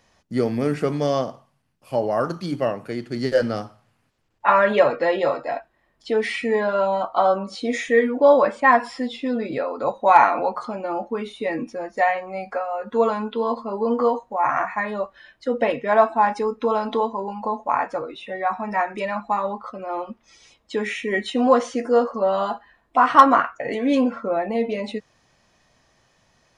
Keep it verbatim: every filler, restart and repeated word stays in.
有没有什么好玩儿的地方可以推荐呢？啊，有的有的，就是嗯，其实如果我下次去旅游的话，我可能会选择在那个多伦多和温哥华，还有就北边的话就多伦多和温哥华走一圈，然后南边的话我可能就是去墨西哥和巴哈马的运河那边去。